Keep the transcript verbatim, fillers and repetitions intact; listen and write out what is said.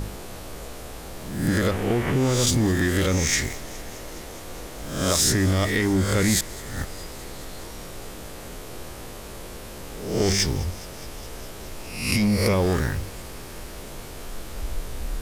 Las ocho a las nueve de la noche. La cena eucarística. ocho. Quinta hora.